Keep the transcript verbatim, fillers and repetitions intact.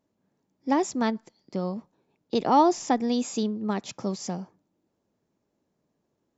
last month though it all suddenly seemed much closer